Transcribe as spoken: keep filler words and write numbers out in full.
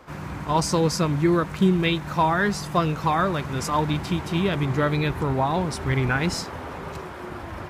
Also some European-made cars, fun car like this Audi T T. I've been driving it for a while. It's pretty nice.